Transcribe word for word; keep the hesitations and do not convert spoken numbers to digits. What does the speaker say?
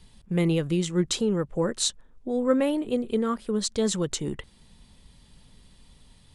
Many of these routine reports will remain in innocuous desuetude.